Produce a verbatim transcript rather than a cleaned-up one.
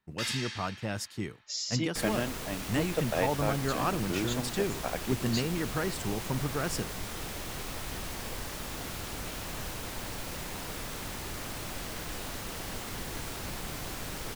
What's in your podcast queue. And guess what? Now you can call them on your auto insurance too with the Name Your Price tool from Progressive.